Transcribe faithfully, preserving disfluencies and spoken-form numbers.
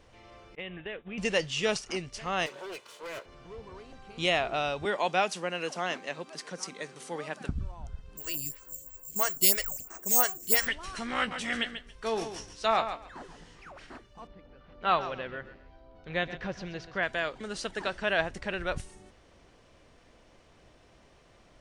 And that we did that just in time. Holy crap. Yeah, uh, we're about to run out of time. I hope this cutscene ends before we have to leave. Come on, damn it. Come on, damn it. Come on, damn it. Go. Stop. Oh, whatever. I'm gonna have to cut some of this crap out. Some of the stuff that got cut out, I have to cut it about...